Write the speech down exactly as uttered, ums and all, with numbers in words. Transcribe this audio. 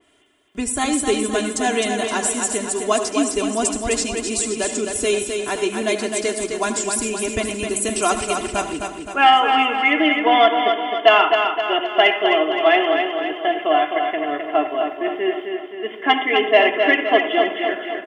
Besides the humanitarian assistance, what is the most pressing issue that you would say uh, the United States would want to see happening in the Central African Republic? Well, we really want to stop the cycle of violence in the Central African Republic. This is this country is at a critical juncture.